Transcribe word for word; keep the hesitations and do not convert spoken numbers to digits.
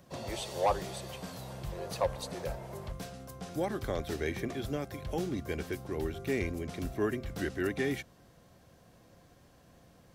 use of water usage, and it's helped us do that. Water conservation is not the only benefit growers gain when converting to drip irrigation.